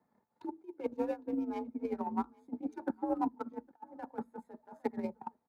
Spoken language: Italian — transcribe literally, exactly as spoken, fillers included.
tutti i peggiori avvenimenti di Roma, si dice che furono progettati da questa setta segreta.